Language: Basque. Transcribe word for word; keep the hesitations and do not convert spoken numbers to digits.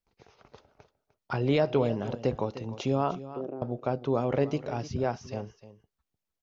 Aliatuen arteko tentsioa gerra bukatu aurretik hasia zen.